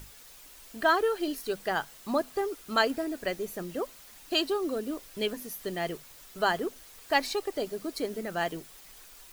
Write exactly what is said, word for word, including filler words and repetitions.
గారో hills యొక్క మొత్తం మైదాన ప్రదేశంలో హేజోంగులు నివసిస్తున్నారు, వారు కర్షక తెగకు చెందినవారు.